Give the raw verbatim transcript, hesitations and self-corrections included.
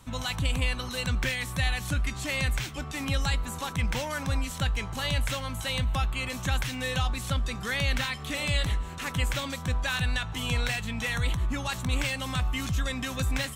I can't handle it, embarrassed that I took a chance. But then your life is fucking boring when you're stuck in plans. So I'm saying fuck it and trusting that I'll be something grand. I can, I can't stomach the thought of not being legendary. You'll watch me handle my future and do what's necessary.